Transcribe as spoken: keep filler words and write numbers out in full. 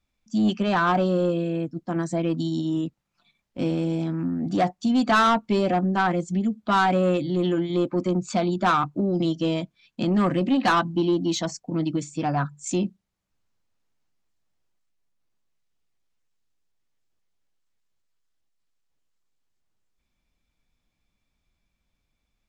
di creare tutta una serie di, ehm, di attività per andare a sviluppare le, le potenzialità uniche e non replicabili di ciascuno di questi ragazzi.